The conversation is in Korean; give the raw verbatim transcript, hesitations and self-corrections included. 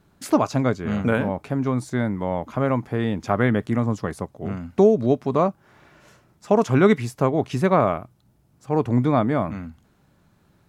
도 마찬가지예요. 음, 네. 뭐 캠 존슨, 뭐 카메론 페인, 자벨 맥기 이런 선수가 있었고 음. 또 무엇보다 서로 전력이 비슷하고 기세가 서로 동등하면 음.